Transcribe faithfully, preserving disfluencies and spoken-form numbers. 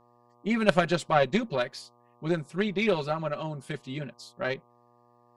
Even if I just buy a duplex, within three deals, I'm going to own fifty units, right?